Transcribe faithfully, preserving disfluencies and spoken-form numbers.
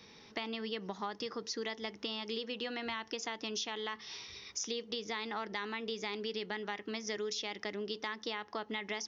पहने हुए बहुत ही खूबसूरत लगते हैं। अगली वीडियो में मैं आपके साथ इंशाल्लाह स्लीव डिज़ाइन और दामन डिज़ाइन भी रिबन वर्क में ज़रूर शेयर करूंगी, ताकि आपको अपना ड्रेस